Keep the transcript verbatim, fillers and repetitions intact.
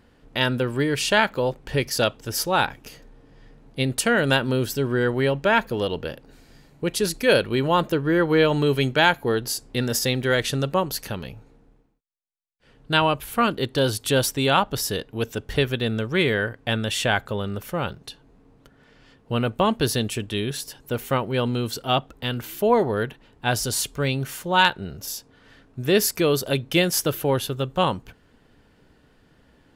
and the rear shackle picks up the slack. In turn, that moves the rear wheel back a little bit, which is good. We want the rear wheel moving backwards in the same direction the bump's coming. Now up front, it does just the opposite with the pivot in the rear and the shackle in the front. When a bump is introduced, the front wheel moves up and forward as the spring flattens. This goes against the force of the bump.